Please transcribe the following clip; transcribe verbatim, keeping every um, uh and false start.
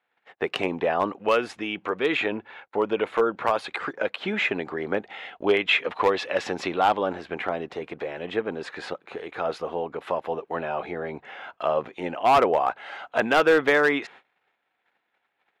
that came down was the provision for the deferred prosecution agreement, which, of course, S N C-Lavalin has been trying to take advantage of and has caused the whole kerfuffle that we're now hearing of in Ottawa. Another very